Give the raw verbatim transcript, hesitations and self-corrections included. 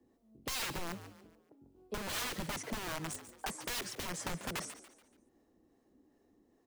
In order to this comes a spokesperson for the